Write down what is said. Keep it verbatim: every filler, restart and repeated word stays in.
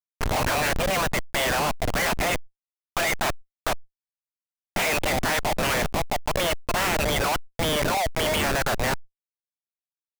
ผมทำงานที่นี่มาสิบปีแล้วผมไม่อยากให้บริษัทเห็นเห็นใจผมหน่อยเพราะผมมีบ้านมีรถมีลูกมีเมียอะไรแบบนี้